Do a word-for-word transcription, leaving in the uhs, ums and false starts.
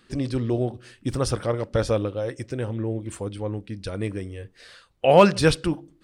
इतनी जो लोग, इतना सरकार का पैसा लगा है, इतने हम लोगों की फौज वालों की जाने गई हैं, ऑल जस्ट टू